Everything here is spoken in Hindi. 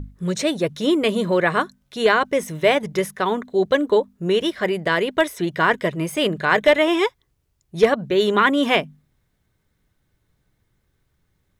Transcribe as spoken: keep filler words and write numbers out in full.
मुझे यकीन नहीं हो रहा कि आप इस वैध डिस्काउंट कूपन को मेरी खरीदारी पर स्वीकार करने से इनकार कर रहे हैं। यह बेईमानी है।